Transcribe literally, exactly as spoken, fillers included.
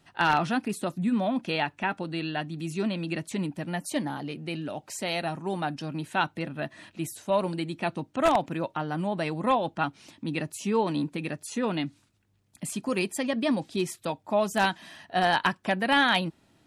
a Jean-Christophe Dumont, che è a capo della divisione migrazione internazionale dell'O C S E. Era a Roma giorni fa per l'Isforum dedicato proprio alla nuova Europa, migrazione, integrazione, sicurezza. Gli abbiamo chiesto cosa eh, accadrà in